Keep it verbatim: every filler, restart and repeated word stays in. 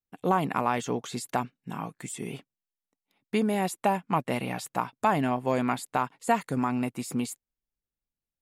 lainalaisuuksista, Nao kysyi. Pimeästä materiasta, painovoimasta, sähkömagnetismista.